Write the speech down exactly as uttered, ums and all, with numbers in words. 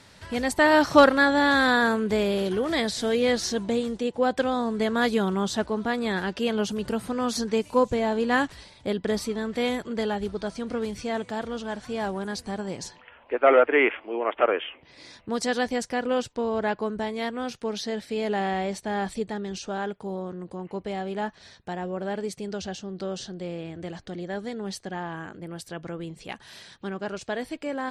Y en esta jornada de lunes, hoy es veinticuatro de mayo, nos acompaña aquí en los micrófonos de COPE Ávila el presidente de la Diputación Provincial, Carlos García. Buenas tardes. ¿Qué tal, Beatriz? Muy buenas tardes. Muchas gracias, Carlos, por acompañarnos, por ser fiel a esta cita mensual con, con COPE Ávila para abordar distintos asuntos de, de la actualidad de nuestra, de nuestra provincia. Bueno, Carlos, parece que la